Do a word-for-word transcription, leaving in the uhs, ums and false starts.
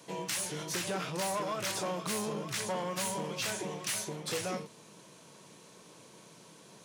ز گهواره تا گوش بانو کردی تو لب